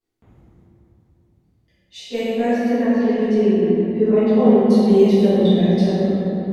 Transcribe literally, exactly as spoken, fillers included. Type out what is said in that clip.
She gave birth to Natalie Badin, who went on to be his film director.